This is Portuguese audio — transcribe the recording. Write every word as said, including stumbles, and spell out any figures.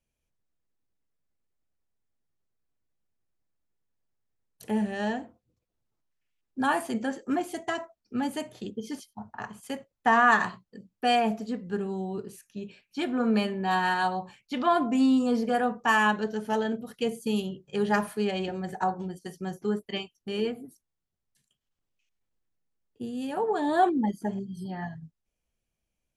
Aham. Nossa, então mas você tá mas aqui, deixa eu te falar, você tá perto de Brusque, de Blumenau, de Bombinhas, de Garopaba, eu tô falando porque, assim, eu já fui aí umas algumas vezes, umas duas, três vezes, e eu amo essa região.